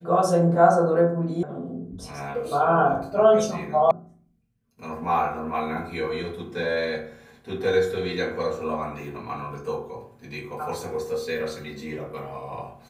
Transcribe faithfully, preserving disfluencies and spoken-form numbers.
Cosa in casa dovrei pulire? Si Eh, lo so, fa, però non ce la casino. fa. Normale, normale, neanch'io. Io tutte, tutte le stoviglie ancora sul lavandino, ma non le tocco. Ti dico, forse questa sera se mi gira, però